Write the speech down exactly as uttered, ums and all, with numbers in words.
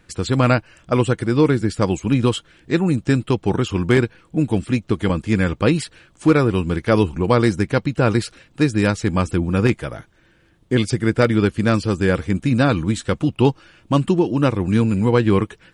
esta semana a los acreedores de Estados Unidos en un intento por resolver un conflicto que mantiene al país fuera de los mercados globales de capitales desde hace más de una década. El secretario de Finanzas de Argentina, Luis Caputo, mantuvo una reunión en Nueva York